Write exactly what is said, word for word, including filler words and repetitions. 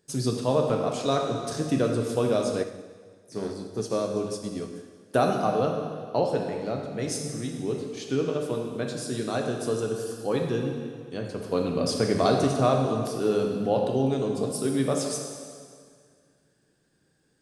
wie so ein Torwart beim Abschlag und tritt die dann so Vollgas weg. So, so, das war wohl das Video. Dann aber, auch in England, Mason Greenwood, Stürmer von Manchester United, soll seine Freundin, ja ich glaube Freundin war es, vergewaltigt haben und äh, Morddrohungen und sonst irgendwie was.